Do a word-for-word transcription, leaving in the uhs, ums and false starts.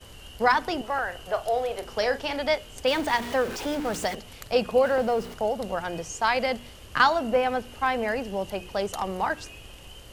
Bradley Byrne, the only declared candidate, stands at thirteen percent. A quarter of those polled were undecided. Alabama's primaries will take place on March